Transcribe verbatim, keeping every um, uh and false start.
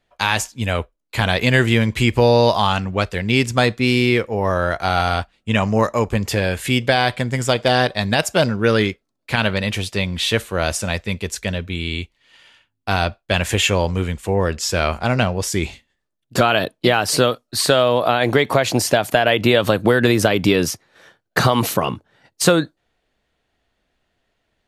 ask, you know, kind of interviewing people on what their needs might be, or, uh, you know, more open to feedback and things like that. And that's been really kind of an interesting shift for us. And I think it's going to be uh, beneficial moving forward. So I don't know. We'll see. Got it. Yeah. So, so, uh, and great question, Steph, that idea of like, where do these ideas come from? So